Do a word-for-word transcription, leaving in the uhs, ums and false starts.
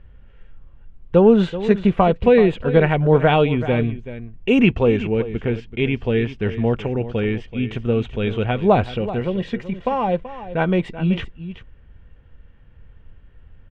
Those sixty-five plays are going to have more value than eighty plays would, because eighty plays, there's more total plays. Each of those plays would have less. So if there's only sixty-five, that makes each